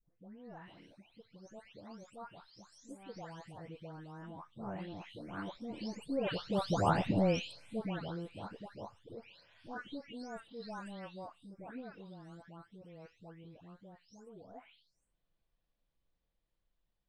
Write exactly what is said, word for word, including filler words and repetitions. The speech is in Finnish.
Sitten myös hyvä neuvo, mitä myös yleensä kirjoittajille on se, että lue.